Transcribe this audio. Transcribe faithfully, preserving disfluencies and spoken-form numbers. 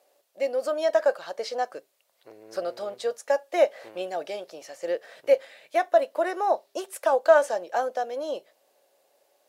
で望みは高く果てしなく、そのとんちを使ってみんなを元気にさせる。でやっぱりこれもいつかお母さんに会うために